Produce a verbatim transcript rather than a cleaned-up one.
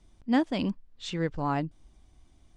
"Nothing," she replied.